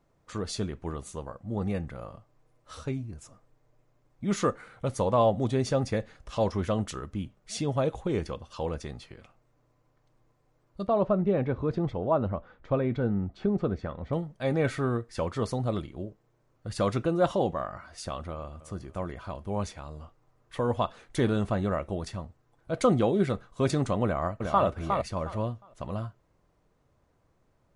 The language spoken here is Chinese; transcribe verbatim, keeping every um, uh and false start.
知道心里不是滋味，默念着黑字。于是走到募捐箱前，掏出一张纸币，心怀愧疚的投了进去了。那到了饭店，这何清手腕子上传来一阵清脆的响声，哎，那是小智送他的礼物。小智跟在后边，想着自己兜里还有多少钱了。说实话，这顿饭有点够呛。正犹豫着，何清转过脸看了他一眼，笑着说：“怎么了？”